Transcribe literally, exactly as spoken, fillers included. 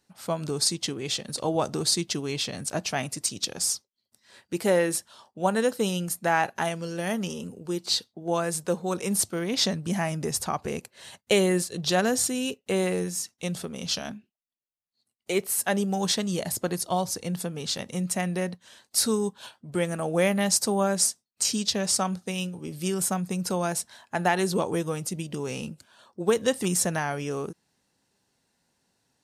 from those situations or what those situations are trying to teach us. Because one of the things that I am learning, which was the whole inspiration behind this topic, is jealousy is information. It's an emotion, yes, but it's also information intended to bring an awareness to us, teach us something, reveal something to us. And that is what we're going to be doing with the three scenarios.